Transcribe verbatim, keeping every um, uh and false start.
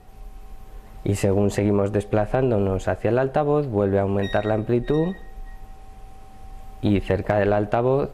Y según seguimos desplazándonos hacia el altavoz, vuelve a aumentar la amplitud y cerca del altavoz